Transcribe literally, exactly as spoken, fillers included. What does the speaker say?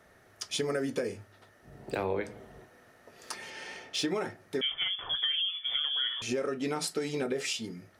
Šimone, vítej. Ahoj. Šimone, ty že rodina stojí nade vším.